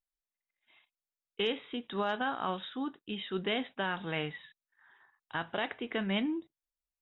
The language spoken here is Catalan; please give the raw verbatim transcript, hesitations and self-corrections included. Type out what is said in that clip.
És situada al sud i sud-est d'Arles, a pràcticament